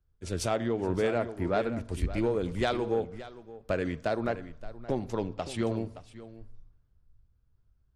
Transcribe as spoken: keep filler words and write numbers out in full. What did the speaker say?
necesario volver a activar el dispositivo del diálogo para evitar una confrontación